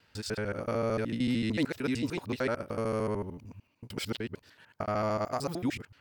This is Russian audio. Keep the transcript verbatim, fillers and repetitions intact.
И